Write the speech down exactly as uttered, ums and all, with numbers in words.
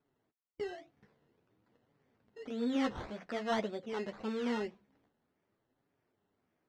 Ты не можешь разговаривать, надо со мной.